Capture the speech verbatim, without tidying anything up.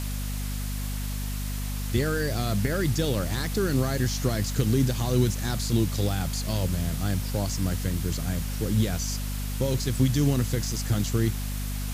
Barry, uh, Barry Diller, actor and writer strikes could lead to Hollywood's absolute collapse. Oh man, I am crossing my fingers. I am, yes, folks, if we do want to fix this country,